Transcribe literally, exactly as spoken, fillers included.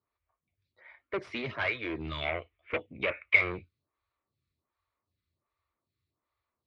的士喺元朗復日徑